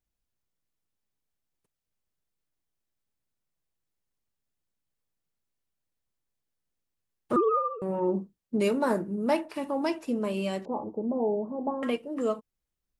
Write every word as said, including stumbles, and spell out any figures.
Ừ, nếu mà make hay không make thì mày à, chọn cái màu hai ba đấy cũng được.